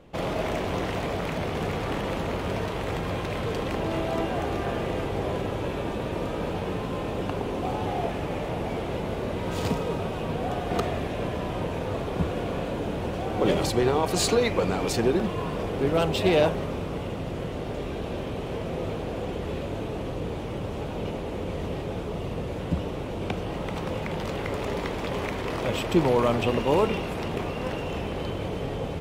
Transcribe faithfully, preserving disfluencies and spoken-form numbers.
Well, he must have been half asleep when that was hitting him. Reruns here. There's two more runs on the board.